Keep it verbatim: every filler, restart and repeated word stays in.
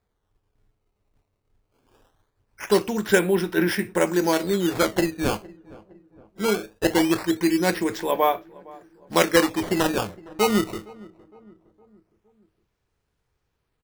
что Турция может решить проблему Армении за три дня. Ну, это если переначивать слова Маргариты Симонян. Помните?